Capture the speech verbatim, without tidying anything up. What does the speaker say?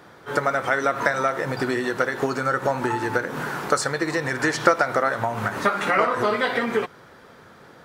मैंने five lakh ten lakh एमती भी हो पारे कौ दिन में कम भी हो पारे तो सेमती किसी निर्दिष्ट एमाउंट ना।